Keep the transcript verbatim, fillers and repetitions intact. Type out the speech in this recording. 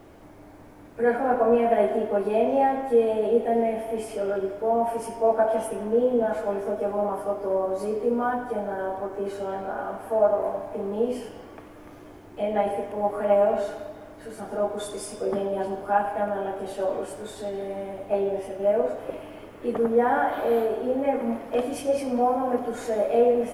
Προέρχομαι από μια εβραϊκή οικογένεια και ήταν φυσιολογικό, φυσικό κάποια στιγμή να ασχοληθώ κι εγώ με αυτό το ζήτημα και να αποτίσω ένα φόρο τιμής, ένα ηθικό χρέος στους ανθρώπους της οικογένειας μου που χάθηκαν, αλλά και σε όλους τους ε, Έλληνες Εβραίους. Η δουλειά ε, είναι, έχει σχέση μόνο με τους Έλληνες